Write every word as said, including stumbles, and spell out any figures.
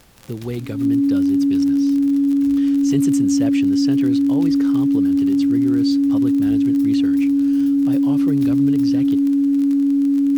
the way government does its business. Since its inception, the Center has always complemented its rigorous public management research by offering government executives